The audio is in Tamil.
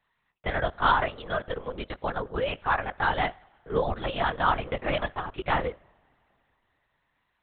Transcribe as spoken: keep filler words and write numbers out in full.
தன்னோட காரை இன்னொருத்தர் முந்திட்டு போன ஒரே காரணத்தால ரோட்லயே அந்த ஆள் இந்த டிரைவர் தாக்கிட்டாரு.